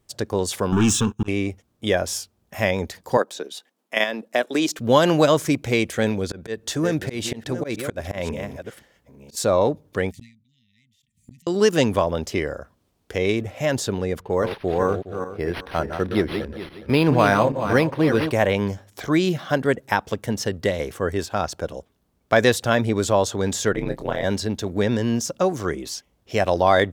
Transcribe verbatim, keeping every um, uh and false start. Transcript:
testicles from recently, yes, hanged corpses. And at least one wealthy patron was a bit too impatient to wait for the hanging. So, Brinkley obliged a living volunteer, paid handsomely, of course, for his contribution. Meanwhile, Brinkley was getting three hundred applicants a day for his hospital. By this time, he was also inserting the glands into women's ovaries. He had a large